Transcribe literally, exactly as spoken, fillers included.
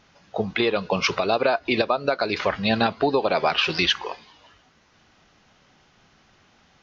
Cumplieron con su palabra y la banda californiana pudo grabar su disco.